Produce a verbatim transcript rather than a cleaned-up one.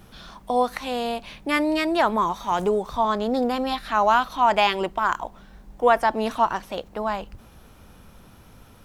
โอเคงั้นงั้นเดี๋ยวหมอขอดูคอนิดนึงได้ไหมคะว่าคอแดงหรือเปล่ากลัวจะมีคออักเสบด้วย